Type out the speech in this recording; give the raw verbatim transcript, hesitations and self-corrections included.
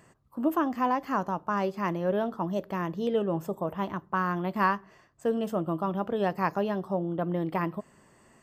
คุณผู้ฟังคะและข่าวต่อไปค่ะในเรื่องของเหตุการณ์ที่เรือหลวงสุโขทัยอับปางนะคะซึ่งในส่วนของกองทัพเรือค่ะก็ยังคงดำเนินการ